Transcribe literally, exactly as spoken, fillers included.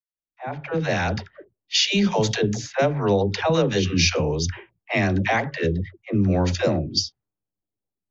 After that, she hosted several television shows and acted in more films.